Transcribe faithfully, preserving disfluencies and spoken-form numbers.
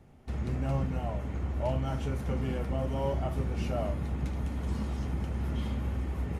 No, no. All nachos could be available after the show.